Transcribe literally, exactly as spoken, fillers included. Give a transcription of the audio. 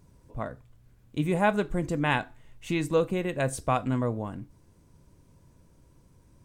Park. If you have the printed map, she is located at spot number one.